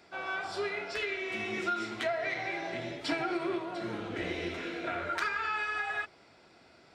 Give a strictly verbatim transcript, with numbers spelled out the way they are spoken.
Sweet Jesus gave to me.